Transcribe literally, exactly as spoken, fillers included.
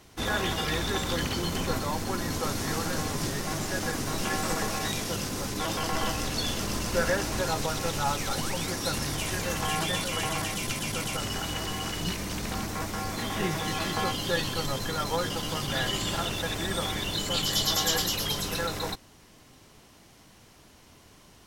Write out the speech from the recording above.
La ripresa e poi subito dopo l'invasione sovietica del millenovecentosettanta per essere abbandonata completamente nel millenovecentosettantanove. I critici sostengono che la Voice of America serviva principalmente a diffondere la